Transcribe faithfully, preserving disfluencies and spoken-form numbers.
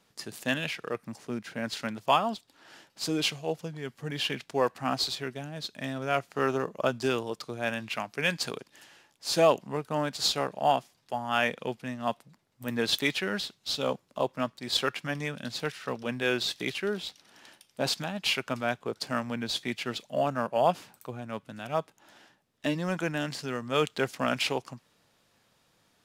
to finish or conclude transferring the files. So this should hopefully be a pretty straightforward process here, guys, and without further ado, let's go ahead and jump right into it. So we're going to start off by opening up Windows Features. So open up the search menu and search for Windows Features. Best match should come back with turn Windows Features on or off. Go ahead and open that up. And you want to go down to the Remote Differential